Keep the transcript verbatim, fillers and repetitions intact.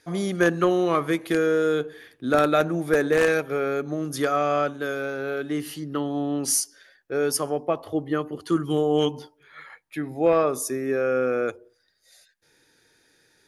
Oui, maintenant avec euh, la, la nouvelle ère euh, mondiale, euh, les finances, euh, ça va pas trop bien pour tout le monde. Tu vois, c'est euh,